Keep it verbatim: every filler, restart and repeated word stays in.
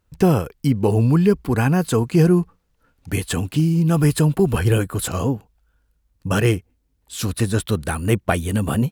त यी बहुमूल्य पुराना चौकीहरू बेचौँ कि नबेचौँ पो भइरहेको छ हौ। भरे सोचेजस्तो दाम नै पाइएन भने?